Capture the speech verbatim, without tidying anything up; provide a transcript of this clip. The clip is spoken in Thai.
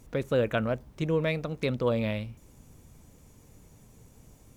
ไปเสิร์ชกันว่าที่นู่นแม่งต้องเตรียมตัวยังไง